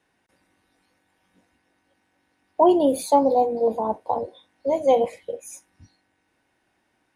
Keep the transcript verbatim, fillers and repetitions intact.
Win yessummlen lbaṭel, d azref-is.